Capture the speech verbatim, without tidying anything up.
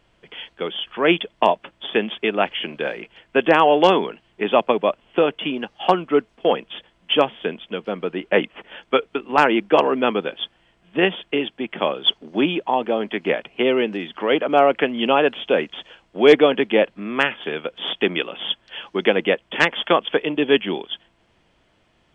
goes straight up since Election Day. The Dow alone is up over thirteen hundred points just since November the eighth. But, but Larry, you've got to remember this. This is because we are going to get, here in these great American United States, we're going to get massive stimulus. We're going to get tax cuts for individuals,